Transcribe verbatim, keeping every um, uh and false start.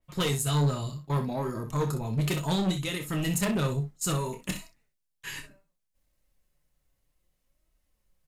play Zelda or Mario or Pokemon. We can only get it from Nintendo. So